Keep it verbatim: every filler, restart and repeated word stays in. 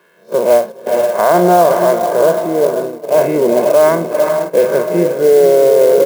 عنا عن الثلاثي والنقاهي والنقام ترتيب